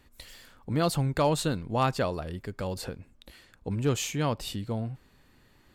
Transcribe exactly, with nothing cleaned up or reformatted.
我们要从高盛挖角来一个高层，我们就需要提供